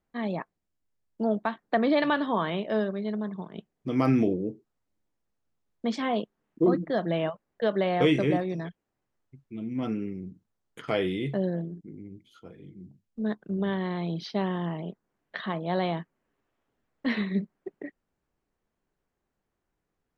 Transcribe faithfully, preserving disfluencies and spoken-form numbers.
ใช่อ่ะงงปะแต่ไม่ใช่น้ำมันหอยเออไม่ใช่น้ำมันหอยน้ำมันหมูไม่ใช่โอ๊ยเกือบแล้วเกือบแล้วเกือบเฮ้ยเฮ้ยแล้วอยู่นะน้ำมันไข่เอออืมไข่ไม่ไม่ใช่ไข่อะไรอ่ะ